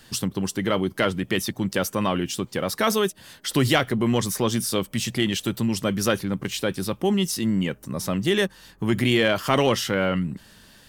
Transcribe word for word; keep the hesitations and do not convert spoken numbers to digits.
потому что игра будет каждые пять секунд тебя останавливать, что-то тебе рассказывать, что якобы может сложиться впечатление, что это нужно обязательно прочитать и запомнить. Нет, на самом деле в игре хорошая